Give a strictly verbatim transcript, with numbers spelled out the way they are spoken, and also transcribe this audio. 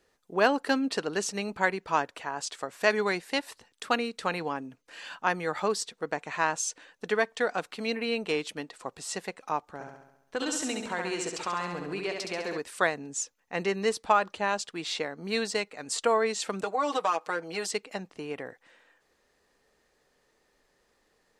Welcome to the Listening Party Podcast for February fifth, twenty twenty-one. I'm your host, Rebecca Haas, the Director of Community Engagement for Pacific Opera. The Listening Party is a time when we get together with friends, and in this podcast we share music and stories from the world of opera, music, and theatre.